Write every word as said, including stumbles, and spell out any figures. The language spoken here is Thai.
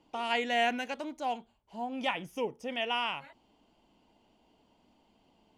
ตายแล้วนั่นก็ต้องจองห้องใหญ่สุดใช่ไหมล่ะ